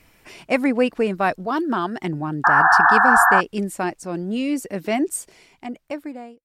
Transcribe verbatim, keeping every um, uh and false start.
Every week we invite one mum and one dad to give us their insights on news, events and everyday